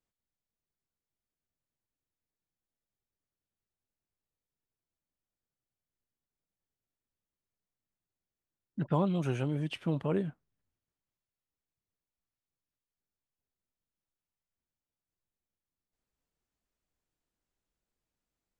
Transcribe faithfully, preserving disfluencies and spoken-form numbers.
Le parrain, non, j'ai jamais vu, tu peux en parler?